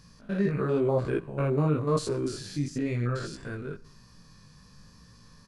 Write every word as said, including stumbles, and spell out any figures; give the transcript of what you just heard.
I didn't really want it. What I wanted mostly was to see being a nurse attendant.